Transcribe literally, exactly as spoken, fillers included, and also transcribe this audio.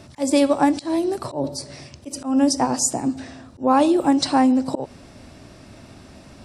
As they were untying the colt, its owners asked them, "Why are you untying the colt?"